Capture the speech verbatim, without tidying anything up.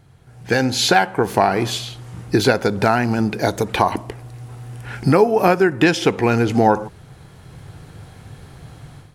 then sacrifice is at the diamond at the top. No other discipline is more